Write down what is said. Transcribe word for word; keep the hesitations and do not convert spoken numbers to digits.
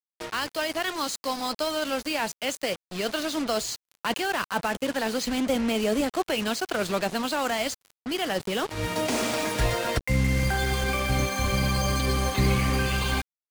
Actualizaremos como todos los días este y otros asuntos. ¿A qué hora? A partir de las dos y veinte en Mediodía Cope, y nosotros lo que hacemos ahora es mirar al cielo.